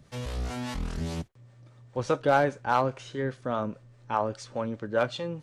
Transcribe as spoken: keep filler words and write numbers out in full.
What's up guys, Alex here from Alex twenty Productions.